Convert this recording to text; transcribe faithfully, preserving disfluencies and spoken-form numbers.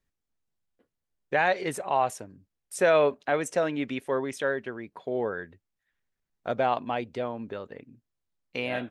That is awesome. So I was telling you before we started to record about my dome building. And